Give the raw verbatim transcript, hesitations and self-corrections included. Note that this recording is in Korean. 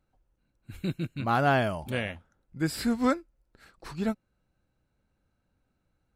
많아요. 네. 근데 습은 국이랑